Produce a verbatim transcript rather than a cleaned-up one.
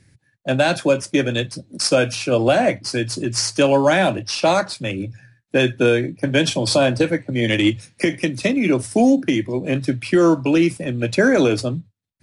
And that's what's given it such uh, legs. It's it's still around. It shocks me that the conventional scientific community could continue to fool people into pure belief in materialism